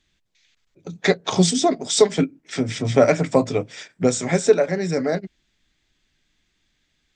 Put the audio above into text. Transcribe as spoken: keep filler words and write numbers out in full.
ك خصوصًا خصوصًا في ال في في في آخر فترة، بس باحس الأغاني زمان